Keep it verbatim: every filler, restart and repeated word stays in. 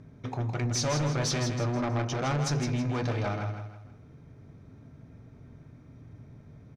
I comprensori presentano una maggioranza di lingua italiana.